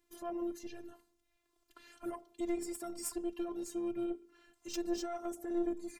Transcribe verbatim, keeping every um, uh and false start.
femme oxygène. Alors, il existe un distributeur de C O deux. J'ai déjà installé le,